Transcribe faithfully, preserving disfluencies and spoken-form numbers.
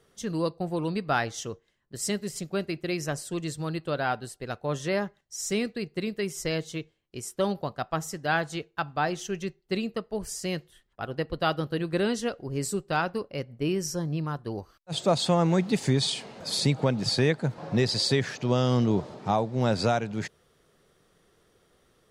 continua com volume baixo. Dos cento e cinquenta e três açudes monitorados pela Coger, cento e trinta e sete estão com a capacidade abaixo de trinta por cento. Para o deputado Antônio Granja, o resultado é desanimador. A situação é muito difícil. Cinco anos de seca. Nesse sexto ano, algumas áreas do